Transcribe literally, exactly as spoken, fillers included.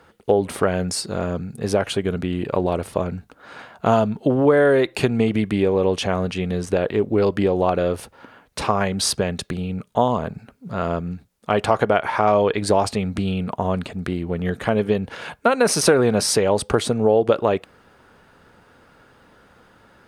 old friends um, is actually going to be a lot of fun. Um, where it can maybe be a little challenging is that it will be a lot of time spent being on. Um, I talk about how exhausting being on can be when you're kind of in, not necessarily in a salesperson role, but like